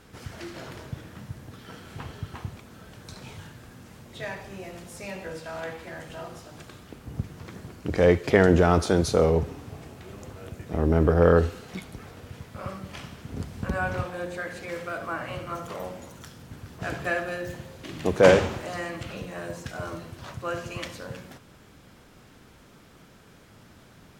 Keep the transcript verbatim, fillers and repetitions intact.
Jackie and Sandra's daughter, Karen Johnson. Okay, Karen Johnson, so I remember her. Um, I know I don't go to church here, but my aunt and uncle have COVID. Okay. And he has um, blood cancer.